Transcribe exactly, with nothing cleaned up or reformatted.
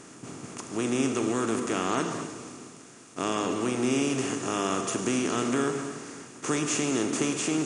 We need the Word of God. Uh, we need uh, to be under preaching and teaching